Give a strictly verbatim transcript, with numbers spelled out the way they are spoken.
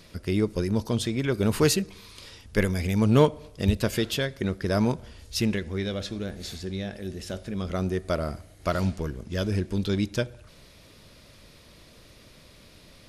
aquello podíamos conseguir lo que no fuese, pero imaginémonos en esta fecha que nos quedamos sin recogida de basura. Eso sería el desastre más grande para, para un pueblo, ya desde el punto de vista